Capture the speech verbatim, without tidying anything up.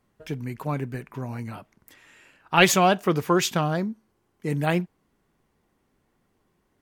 affected me quite a bit growing up. I saw it for the first time in nineteen